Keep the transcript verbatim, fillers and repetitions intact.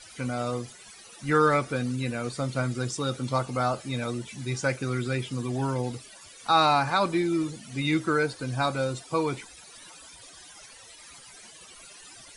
of Europe, and you know sometimes they slip and talk about you know the, the secularization of the world. Uh, how do the Eucharist and how does poetry